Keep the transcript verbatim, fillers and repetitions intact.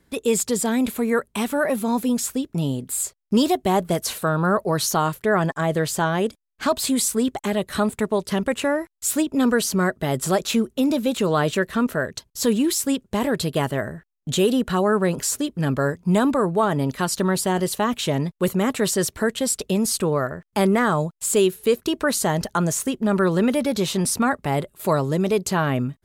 is designed for your ever-evolving sleep needs. Need a bed that's firmer or softer on either side? Helps you sleep at a comfortable temperature? Sleep Number Smart Beds let you individualize your comfort, so you sleep better together. J D Power ranks Sleep Number number one in customer satisfaction with mattresses purchased in-store. And now, save fifty percent on the Sleep Number Limited Edition Smart Bed for a limited time.